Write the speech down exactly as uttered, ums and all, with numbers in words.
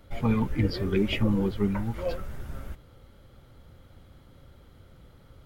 Foil insulation was removed.